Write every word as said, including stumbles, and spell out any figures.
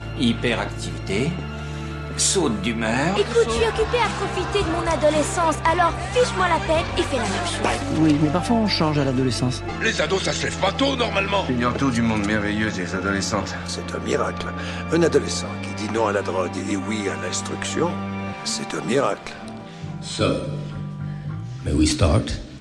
Hyperactivité, saute d'humeur... Écoute, je suis occupée à profiter de mon adolescence, alors fiche-moi la paix et fais la même chose. Oui, mais parfois on change à l'adolescence. Les ados, ça se lève pas tôt, normalement. Ignore-tout du monde merveilleux des adolescentes. C'est un miracle. Un adolescent qui dit non à la drogue et oui à l'instruction, c'est un miracle. So, may we start?